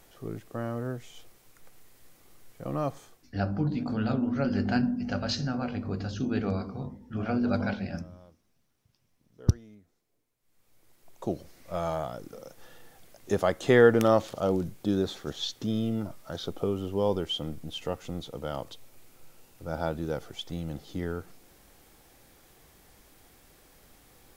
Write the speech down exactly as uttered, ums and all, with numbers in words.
Swedish parameters. Show enough. Lapurdiko lau lurraldetan eta Base Navarreko eta Zuberoako lurralde bakarrean. Very cool. Uh, if I cared enough, I would do this for Steam, I suppose, as well. There's some instructions about about how to do that for Steam in here.